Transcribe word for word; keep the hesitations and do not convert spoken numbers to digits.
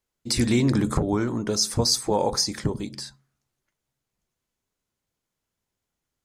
Ethylenglycol und das Phosphoroxychlorid.